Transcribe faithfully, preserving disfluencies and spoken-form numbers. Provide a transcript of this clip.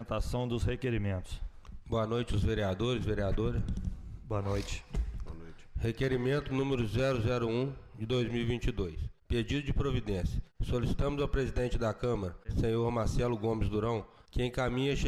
Apresentação dos requerimentos. Boa noite, os vereadores, vereadora. Boa noite. Boa noite. Requerimento número zero zero um de dois mil e vinte e dois. Pedido de providência. Solicitamos ao presidente da Câmara, senhor Marcelo Gomes Durão, que encaminhe